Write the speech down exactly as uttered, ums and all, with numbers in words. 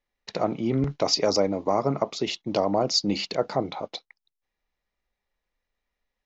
Es liegt an ihm, dass er seine wahren Absichten damals nicht erkannt hat.